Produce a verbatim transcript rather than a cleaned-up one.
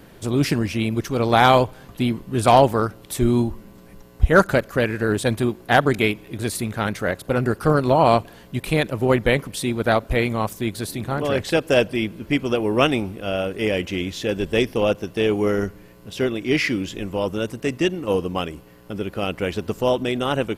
resolution regime, which would allow the resolver to haircut creditors and to abrogate existing contracts. But under current law, you can't avoid bankruptcy without paying off the existing contracts. Well, except that the, the people that were running uh, A I G said that they thought that there were certainly issues involved in that, that they didn't owe the money under the contracts, that default may not have